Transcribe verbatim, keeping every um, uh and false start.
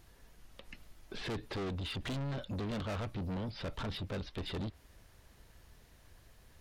Cette discipline deviendra rapidement sa principale spécialité.